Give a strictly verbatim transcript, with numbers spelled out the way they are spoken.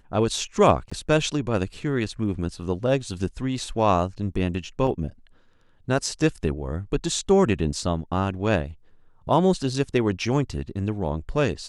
I was struck especially by the curious movements of the legs of the three swathed and bandaged boatmen. Not stiff they were, but distorted in some odd way, almost as if they were jointed in the wrong place.